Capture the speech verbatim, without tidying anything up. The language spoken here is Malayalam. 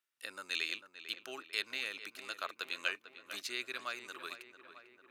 എന്ന നിലയിൽ ഇപ്പോൾ എന്നെ ഏൽപ്പിക്കുന്ന കർത്തവ്യങ്ങൾ വിജയകരമായി നിർവഹിക്കും.